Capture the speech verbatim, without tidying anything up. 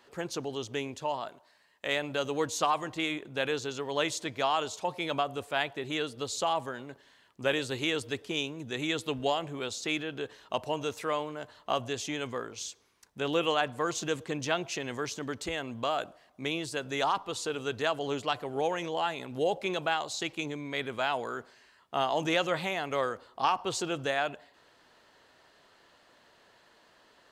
principle is being taught. And uh, the word sovereignty, that is, as it relates to God, is talking about the fact that He is the sovereign. That is, that He is the king, that He is the one who is seated upon the throne of this universe. The little adversative conjunction in verse number ten, but, means that the opposite of the devil, who's like a roaring lion, walking about seeking whom he may devour, uh, on the other hand, or opposite of that,